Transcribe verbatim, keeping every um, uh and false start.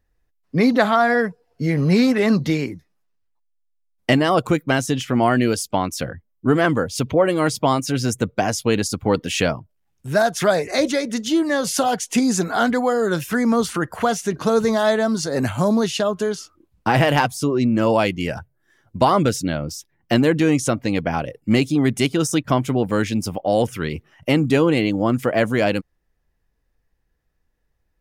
Need to hire? You need Indeed. And now a quick message from our newest sponsor. Remember, supporting our sponsors is the best way to support the show. That's right. A J, did you know socks, tees, and underwear are the three most requested clothing items in homeless shelters? I had absolutely no idea. Bombas knows, and they're doing something about it, making ridiculously comfortable versions of all three and donating one for every item.